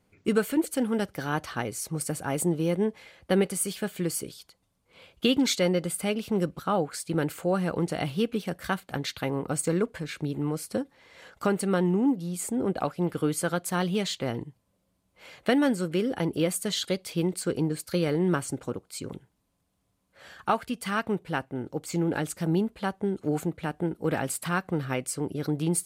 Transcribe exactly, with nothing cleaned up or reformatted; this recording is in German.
Über fünfzehnhundert Grad heiß muss das Eisen werden, damit es sich verflüssigt. Gegenstände des täglichen Gebrauchs, die man vorher unter erheblicher Kraftanstrengung aus der Luppe schmieden musste, konnte man nun gießen und auch in größerer Zahl herstellen. Wenn man so will, ein erster Schritt hin zur industriellen Massenproduktion. Auch die Takenplatten, ob sie nun als Kaminplatten, Ofenplatten oder als Takenheizung ihren Dienst